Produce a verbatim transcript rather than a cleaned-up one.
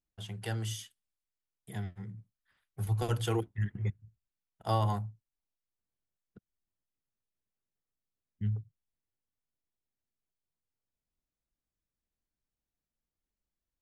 عشان كده مش يعني ما فكرتش اروح يعني. اه اه. مم.